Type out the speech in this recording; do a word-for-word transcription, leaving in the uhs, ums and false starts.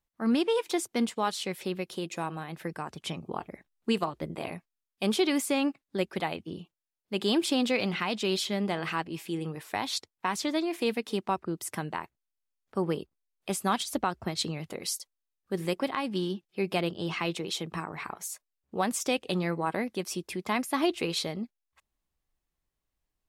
Or maybe you've just binge-watched your favorite K-drama and forgot to drink water. We've all been there. Introducing Liquid I V, the game changer in hydration that'll have you feeling refreshed faster than your favorite K-pop group's comeback. But wait, it's not just about quenching your thirst. With Liquid I V, you're getting a hydration powerhouse. One stick in your water gives you two times the hydration,